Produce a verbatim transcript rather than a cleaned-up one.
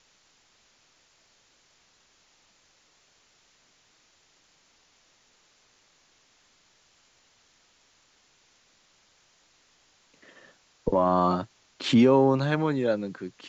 와, 귀여운 할머니라는 그